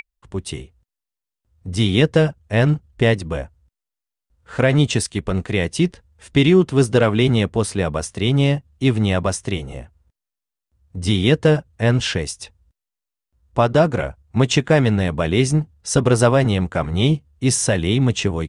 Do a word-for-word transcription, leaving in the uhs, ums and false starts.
путей. Диета эн пять бэ. Хронический панкреатит в период выздоровления после обострения и вне обострения. Диета эн шесть. Подагра – мочекаменная болезнь с образованием камней из солей мочевой